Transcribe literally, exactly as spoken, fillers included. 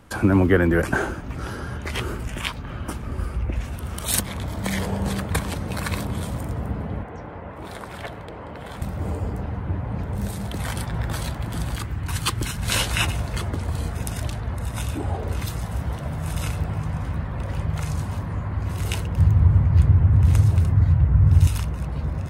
and then we'll get into it.